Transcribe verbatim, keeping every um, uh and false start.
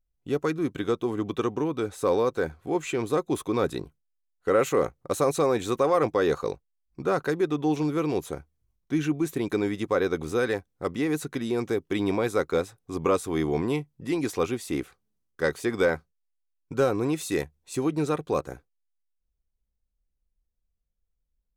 Я пойду и приготовлю бутерброды, салаты, в общем, закуску на день». «Хорошо. А Сан Саныч за товаром поехал?» «Да, к обеду должен вернуться. Ты же быстренько наведи порядок в зале, объявятся клиенты, принимай заказ, сбрасывай его мне, деньги сложи в сейф». «Как всегда». «Да, но не все. Сегодня зарплата».